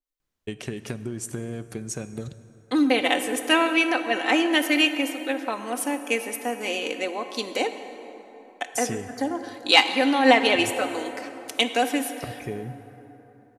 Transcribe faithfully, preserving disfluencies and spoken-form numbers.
¿Qué, qué, qué anduviste pensando? Verás, estaba viendo, bueno, hay una serie que es súper famosa, que es esta de The Walking Dead. ¿Has Sí, escuchado? Ya, yo no la había visto nunca. Entonces, ok.